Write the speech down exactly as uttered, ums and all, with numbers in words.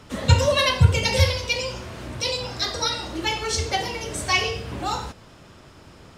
Pagkuman ang porque daghan man kaning kaning ato ang divine worship, daghan man style, no?